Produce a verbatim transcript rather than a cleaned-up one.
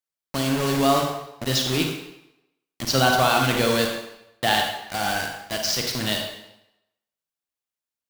playing really well this week, and so that's why I'm going to go with that uh, that six minute